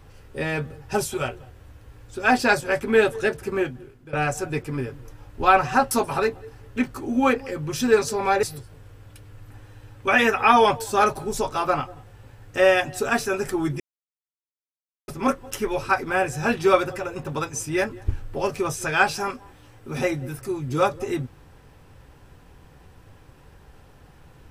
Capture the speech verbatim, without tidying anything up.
هل سؤال سؤال شاس كمية قيبت كمية دراسة كمية وأنا حتى صباحي لبك وين بشدة الصومالي وعيد عاون تصارك وصل قادنا سؤال شاس عندك ودي مركب وحاء مارس هل جواب ذكر أنت بدل السيان بقولك والسجاشن وحيد ذكر جوابت